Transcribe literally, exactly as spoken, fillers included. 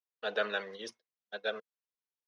Madame la ministre, madame